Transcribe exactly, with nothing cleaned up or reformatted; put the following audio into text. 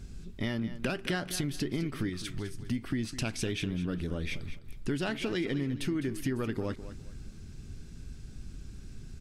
And that gap seems to increase with decreased taxation and regulation. There's actually an intuitive theoretical